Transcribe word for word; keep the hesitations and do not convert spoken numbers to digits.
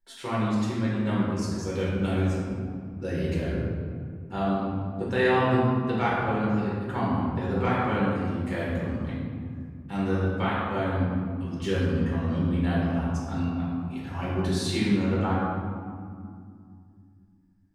to try and use too many numbers because I don't know them. There you go. Um, but they are the, the backbone of the economy. They're the backbone of the U K economy, and they're the backbone of the German economy. We know that, and you know I would assume they're the back.